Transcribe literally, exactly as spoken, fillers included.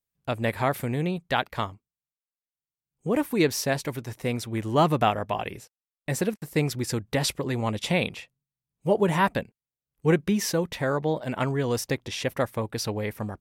of Neghar Fonooni dot com. What if we obsessed over the things we love about our bodies instead of the things we so desperately want to change? What would happen? Would it be so terrible and unrealistic to shift our focus away from our